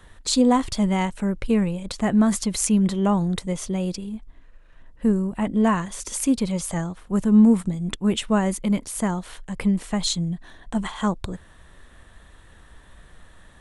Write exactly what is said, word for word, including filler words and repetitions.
She left her there for a period that must have seemed long to this lady, who at last seated herself with a movement which was in itself a confession of helplessness.